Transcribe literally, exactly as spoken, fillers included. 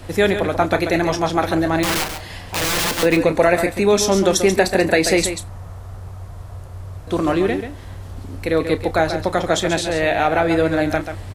y por lo tanto aquí tenemos más margen de maniobra para poder incorporar efectivos. Son doscientos treinta y seis turno libre. Creo que pocas, en pocas ocasiones eh, habrá habido en el ayuntamiento